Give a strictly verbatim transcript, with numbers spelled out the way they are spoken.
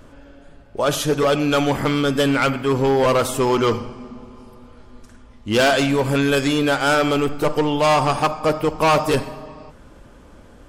وأشهد أن محمدًا عبده ورسوله. يا أيها الذين آمنوا اتقوا الله حق تقاته